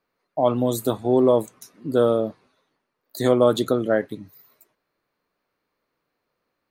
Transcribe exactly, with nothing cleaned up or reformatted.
almost the whole of the theological writing.